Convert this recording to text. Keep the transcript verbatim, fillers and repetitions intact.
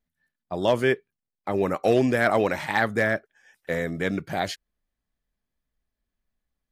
I love it. I want to own that. I want to have that. And then the passion.